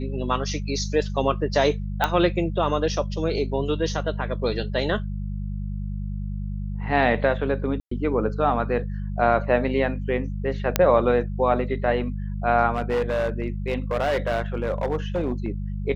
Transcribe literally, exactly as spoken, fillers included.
মানসিক স্ট্রেস কমাতে চাই, তাহলে কিন্তু আমাদের সবসময় এই বন্ধুদের সাথে থাকা প্রয়োজন, তাই না? হ্যাঁ, এটা আসলে তুমি ঠিকই বলেছো। আমাদের ফ্যামিলি অ্যান্ড ফ্রেন্ডসদের সাথে অলওয়েজ কোয়ালিটি টাইম আমাদের আহ, যে স্পেন্ড করা, এটা আসলে অবশ্যই উচিত।